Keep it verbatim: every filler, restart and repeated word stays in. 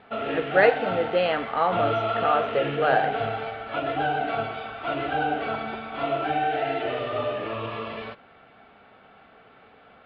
The breaking the dam almost caused a flood.